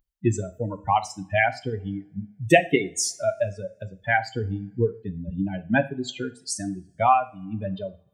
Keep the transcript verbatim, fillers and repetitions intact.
is a former Protestant pastor. He decades uh, as a as a pastor, he worked in the United Methodist Church, the Assemblies of God, the Evangelical